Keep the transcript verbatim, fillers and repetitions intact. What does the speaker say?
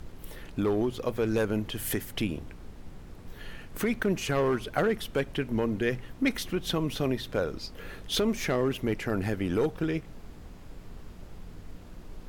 lows of eleven to fifteen. Frequent showers are expected Monday, mixed with some sunny spells. Some showers may turn heavy locally,